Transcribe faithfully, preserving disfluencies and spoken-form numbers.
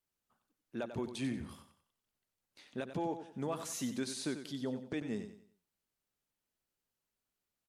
la peau dure, la peau noircie de ceux qui y ont peiné.